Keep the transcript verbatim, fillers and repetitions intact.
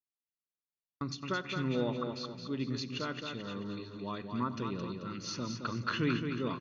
Construction workers putting a structure with white material and some concrete block.